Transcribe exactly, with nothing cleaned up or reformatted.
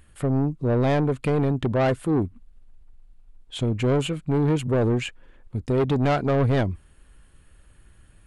from the land of Canaan to buy food. So Joseph knew his brothers, but they did not know him.